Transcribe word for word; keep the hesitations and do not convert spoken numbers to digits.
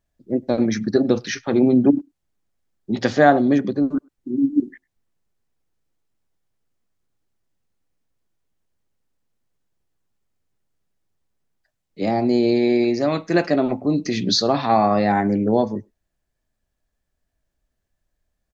انت مش بتقدر تشوفها اليومين دول. انت فعلا مش بتقدر. يعني زي ما قلت لك انا ما كنتش بصراحه يعني اللي هو في